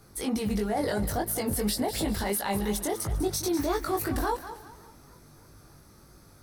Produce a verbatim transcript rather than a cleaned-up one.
Individuell und trotzdem zum Schnäppchenpreis einrichtet? Mit dem Werkhof Gebrauch...